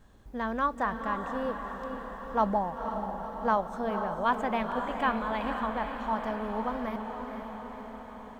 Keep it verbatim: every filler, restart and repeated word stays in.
แล้วนอกจากการที่เราบอกเราเคยแบบว่าแสดงพฤติกรรมอะไรให้เขาแบบพอจะรู้บ้างไหม